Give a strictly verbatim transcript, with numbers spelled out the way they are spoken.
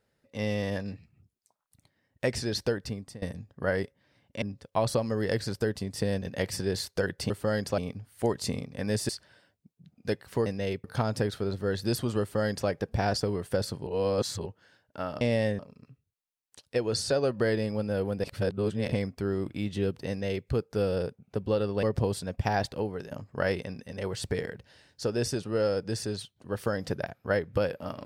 in Exodus thirteen ten, right? And also I'm going to read Exodus thirteen ten and Exodus thirteen, referring to like fourteen. And this is the for in a context for this verse. This was referring to like the Passover festival also. Um, and um, it was celebrating when the when the those came through Egypt, and they put the, the blood of the lamb post and it passed over them, right? And and they were spared. So this is re- this is referring to that, right? But um